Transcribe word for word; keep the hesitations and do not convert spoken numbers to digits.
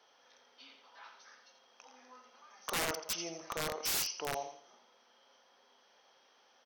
картинка что